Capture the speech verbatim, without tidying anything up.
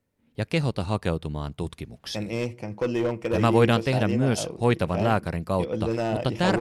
ja kehota hakeutumaan tutkimukseen. Tämä voidaan tehdä myös hoitavan lääkärin kautta, mutta tärkeää